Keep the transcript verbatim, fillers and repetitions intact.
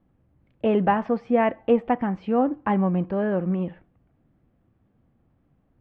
Él va a asociar esta canción al momento de dormir.